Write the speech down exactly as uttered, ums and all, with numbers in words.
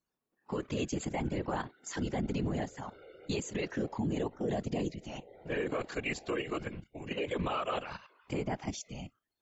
곧 대제사장들과 서기관들이 모여서 예수를 그 공회로 끌어들여 이르되 내가 그리스도이거든 우리에게 말하라. 대답하시되